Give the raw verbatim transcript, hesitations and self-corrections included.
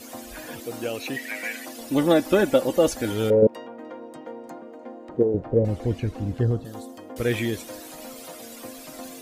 Od ďalších. Možno aj to je tá otázka, že to priamo početím tehotenstva prežije